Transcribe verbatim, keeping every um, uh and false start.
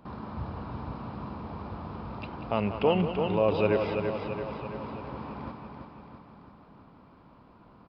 Антон Лазарев.